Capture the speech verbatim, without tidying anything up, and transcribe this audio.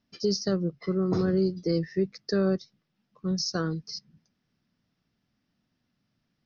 cy'isabukuru muri The Victory Concert.